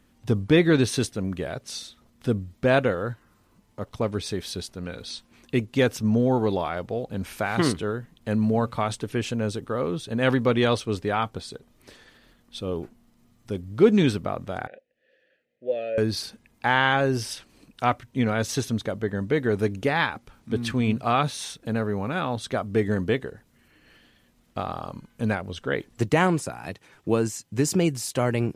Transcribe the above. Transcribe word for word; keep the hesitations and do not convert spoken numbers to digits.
The bigger the system gets, the better a Clever Safe system is. It gets more reliable and faster hmm. and more cost efficient as it grows, and everybody else was the opposite. So the good news about that was as you know, as systems got bigger and bigger, the gap between mm-hmm. us and everyone else got bigger and bigger. Um, and that was great. The downside was this made starting